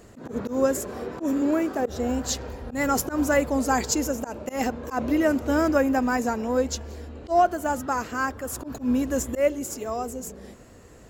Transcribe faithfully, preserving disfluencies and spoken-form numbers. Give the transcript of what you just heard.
por duas, por muita gente, né? Nós estamos aí com os artistas da terra, abrilhantando ainda mais a noite, todas as barracas com comidas deliciosas.